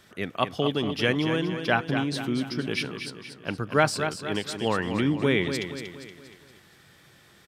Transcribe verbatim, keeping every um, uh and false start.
in upholding genuine Japanese food traditions and progressive in exploring new ways to